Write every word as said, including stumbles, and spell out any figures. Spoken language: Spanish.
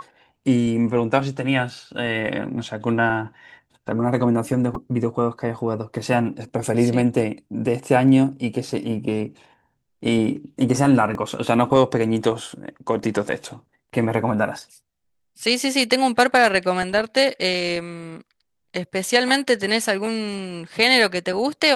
Y me preguntaba si tenías, eh, no sé, alguna, alguna recomendación de videojuegos que hayas jugado, que sean Sí. preferiblemente de este año y que, se, y que, y, y que sean largos, o sea, no juegos pequeñitos, eh, cortitos de estos, que me recomendaras. Sí, sí, sí, tengo un par para recomendarte. Em, especialmente, ¿tenés algún género que te guste